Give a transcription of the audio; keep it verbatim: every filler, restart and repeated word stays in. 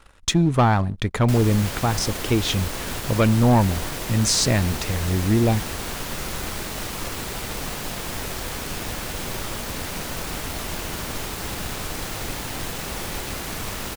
too violent to come within the classification of a normal and sanitary relax.